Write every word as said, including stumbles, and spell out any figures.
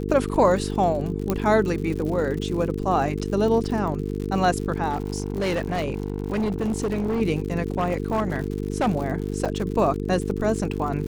But of course, home would hardly be the word you would apply to the little town, unless perhaps, late at night, when you'd been sitting reading in a quiet corner, somewhere, such a book as the present one.